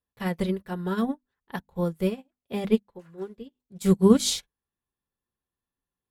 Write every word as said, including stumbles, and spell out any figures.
Catherine Kamau, Akothe, Eric Omondi, Njugush,